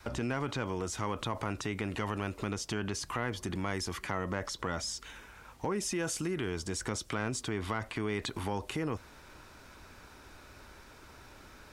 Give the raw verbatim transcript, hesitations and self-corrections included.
But inevitable is how a top Antiguan government minister describes the demise of Carib Express. O E C S leaders discuss plans to evacuate Volcano.